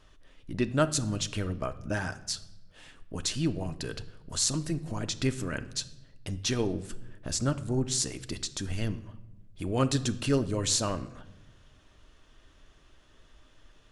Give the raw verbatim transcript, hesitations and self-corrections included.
He did not so much care about that. What he wanted was something quite different, and Jove has not vouchsafed it to him. He wanted to kill your son.